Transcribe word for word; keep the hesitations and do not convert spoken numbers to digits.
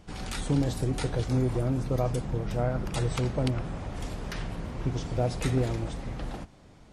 Sume storitve kaznivih dejanj zlorabe položaja ali zaupanja pri gospodarski dejavnosti.